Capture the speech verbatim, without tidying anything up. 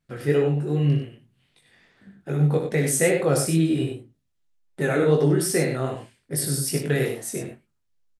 Prefiero un, un- algún cóctel seco así, pero algo dulce, no. Eso es siempre, sí.